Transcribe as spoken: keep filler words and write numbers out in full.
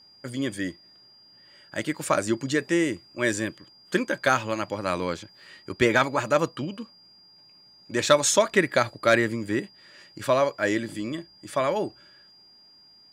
eu vinha ver. Aí o que, que eu fazia? Eu podia ter, um exemplo, trinta carros lá na porta da loja. Eu pegava, guardava tudo, deixava só aquele carro que o cara ia vir ver, e falava, aí ele vinha e falava, ô,